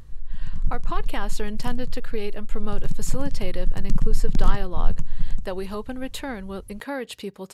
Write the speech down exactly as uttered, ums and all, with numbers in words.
Our podcasts are intended to create and promote a facilitative and inclusive dialogue that we hope in return will encourage people to